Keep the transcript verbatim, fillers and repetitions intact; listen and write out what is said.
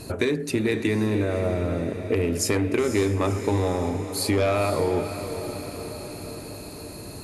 Aparte, Chile tiene la- el centro, que es más como ciudad o